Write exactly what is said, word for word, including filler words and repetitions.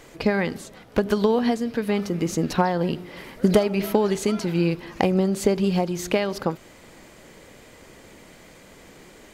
occurrence, but the law hasn't prevented this entirely. The day before this interview, Ayman said he had his scales confirmed.